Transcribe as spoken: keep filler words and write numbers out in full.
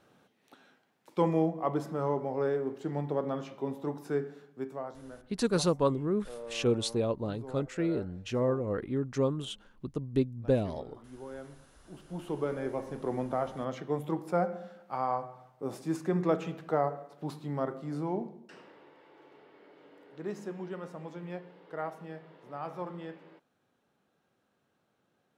K tomu, aby jsme ho mohli přimontovat na naší konstrukci, vytváříme... He took us up on the roof, showed us the outlying country and jarred our eardrums with the big bell. Uspůsobený vlastně pro montáž na naše konstrukce a stiskem tlačítka spustím markízu, kdy si můžeme samozřejmě krásně znázornit